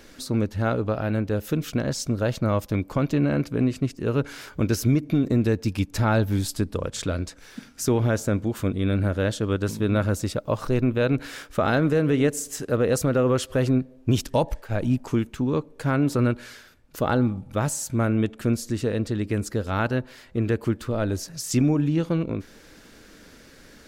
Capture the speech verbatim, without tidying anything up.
somit Herr über einen der fünf schnellsten Rechner auf dem Kontinent, wenn ich nicht irre, und das mitten in der Digitalwüste Deutschland. So heißt ein Buch von Ihnen, Herr Resch, über das wir nachher sicher auch reden werden. Vor allem werden wir jetzt aber erstmal darüber sprechen, nicht ob K I Kultur kann, sondern vor allem, was man mit künstlicher Intelligenz gerade in der Kultur alles simulieren und